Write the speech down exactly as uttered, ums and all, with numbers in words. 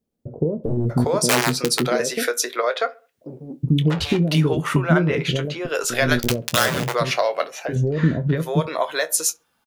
Kurs, also sind so dreißig, vierzig Leute. Die, die Hochschule, an der ich studiere, ist relativ klein und überschaubar. Das heißt, wir wurden auch letztes